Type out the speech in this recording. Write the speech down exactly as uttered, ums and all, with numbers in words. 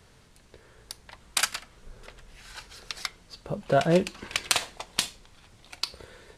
Let's pop that out.